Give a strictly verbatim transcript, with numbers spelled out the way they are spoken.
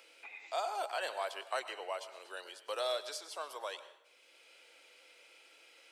Uh, I didn't watch it. I gave a watch it on the Grammys. But uh, just in terms of like